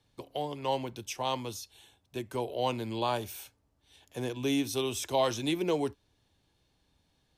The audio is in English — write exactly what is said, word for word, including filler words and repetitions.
go on and on with the traumas that go on in life. And it leaves those scars. And even though we're